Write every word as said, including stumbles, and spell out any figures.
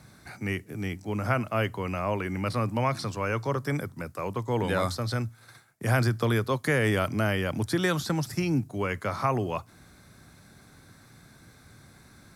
niin, niin kun hän aikoinaan oli, niin mä sanoin, että mä maksan sun ajokortin, että menet autokouluun, Joo. maksan sen. Ja hän sitten oli, että okei ja näin. Ja, mutta sillä ei ollut semmoista hinkua eikä halua